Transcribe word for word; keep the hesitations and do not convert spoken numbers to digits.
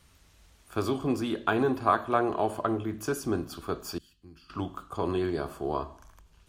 Versuchen Sie, einen Tag lang auf Anglizismen zu verzichten, schlug Cornelia vor.